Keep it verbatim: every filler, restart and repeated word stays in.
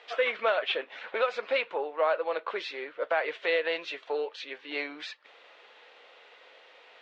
Steve Merchant, we've got some people, right, that want to quiz you about your feelings, your thoughts, your views.